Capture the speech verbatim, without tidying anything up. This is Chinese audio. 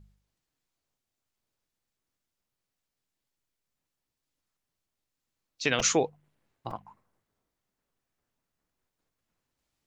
技能树啊，